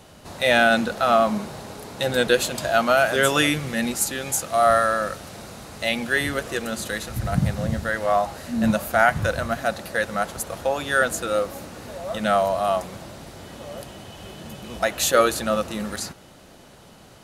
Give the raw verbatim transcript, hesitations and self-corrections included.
And um, in addition to Emma, clearly many students are angry with the administration for not handling it very well, mm-hmm. and the fact that Emma had to carry the mattress the whole year instead of, you know, um, like shows, you know, that the university